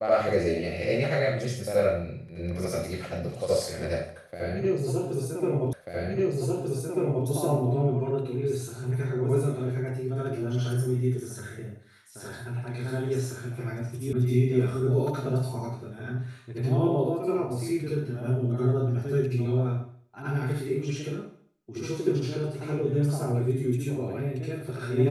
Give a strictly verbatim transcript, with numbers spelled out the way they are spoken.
بعمل حاجه زي دي. يعني دي حاجه مش مثلا ان انت مثلا تجيب حد مختص يعملها لك، فاهمني؟ ايوه بالظبط. بس انت لما فاهمني؟ ايوه بالظبط بس انت لما بتبص على الموضوع من بره تقول لي السخان في حاجه كويسه، تقول لك حاجه تيجي بالك اللي انا مش عايز اقول دي في السخان. السخان حاجه غاليه، السخان في حاجات كتير بتيجي ياخدوا اكتر ادفع اكتر، فاهم؟ لكن هو الموضوع طلع بسيط جدا، فاهم؟ مجرد محتاج اللي هو انا عرفت ايه المشكله وشفت المشكله بتتحل قدامي مثلا على فيديو يوتيوب او ايا كان، فتخيلها